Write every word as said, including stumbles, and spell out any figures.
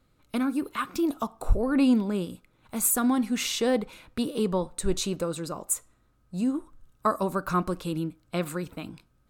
And are you acting accordingly as someone who should be able to achieve those results? You are overcomplicating everything.